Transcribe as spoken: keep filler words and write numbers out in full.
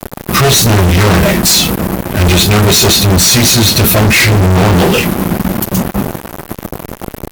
Chris now urinates, and his nervous system ceases to function normally.